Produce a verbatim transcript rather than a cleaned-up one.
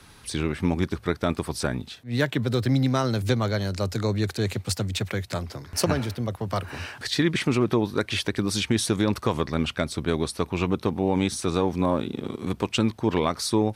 żebyśmy mogli tych projektantów ocenić. Jakie będą te minimalne wymagania dla tego obiektu, jakie postawicie projektantom? Co będzie w tym akwaparku? Chcielibyśmy, żeby to było jakieś takie dosyć miejsce wyjątkowe dla mieszkańców Białegostoku, żeby to było miejsce zarówno wypoczynku, relaksu,